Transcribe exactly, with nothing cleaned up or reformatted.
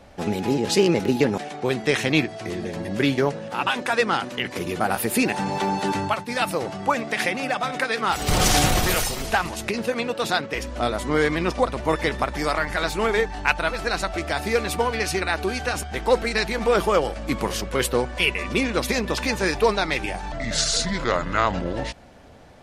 Membrillo sí, membrillo no. Puente Genil, el del membrillo, a Banca de Mar, el que lleva la cecina. Partidazo, Puente Genil a Banca de Mar. Pero contamos quince minutos antes, a las nueve menos cuarto, porque el partido arranca a las nueve, a través de las aplicaciones móviles y gratuitas de Cope y de Tiempo de Juego. Y por supuesto, en el mil doscientos quince de tu onda media. Y si ganamos...